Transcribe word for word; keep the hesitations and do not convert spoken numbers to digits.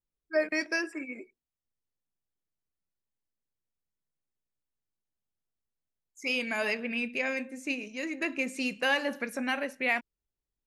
La neta, sí. Sí, no, definitivamente sí. Yo siento que sí, todas las personas respiran.